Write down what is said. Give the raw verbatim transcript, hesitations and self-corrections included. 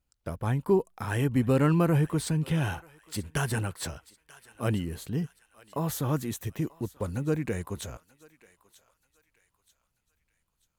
तपाईँको आय विवरणमा रहेको सङ्ख्या चिन्ताजनक छ, अनि यसले असहज स्थिति उत्पन्न गरिरहेको छ।